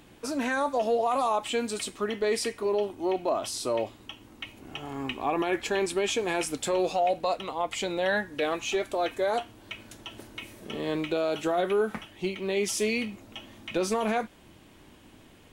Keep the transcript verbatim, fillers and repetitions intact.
doesn't have a whole lot of options. It's a pretty basic little little bus. So um, automatic transmission, has the tow haul button option there, downshift like that, and uh, driver heat and A C. Does not have